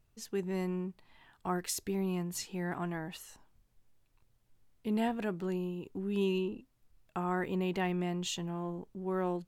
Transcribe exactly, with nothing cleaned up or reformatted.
within our experience here on Earth. Inevitably, we are in a dimensional world